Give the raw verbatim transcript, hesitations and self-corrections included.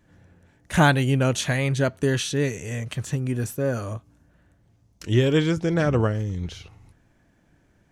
kind of, you know, change up their shit and continue to sell. Yeah, they just didn't have the range.